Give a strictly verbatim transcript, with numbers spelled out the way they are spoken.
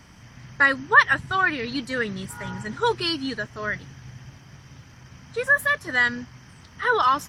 By what authority are you doing these things, and who gave you the authority? Jesus said to them, I will also